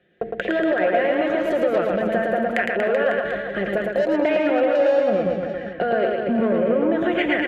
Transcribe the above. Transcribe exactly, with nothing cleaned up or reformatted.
เคลื่อนไหวได้ไม่ค่อยสะดวกมันจะจำกัดเราว่าอาจจะก้มได้น้อยลงเออหมุนไม่ค่อยถนัด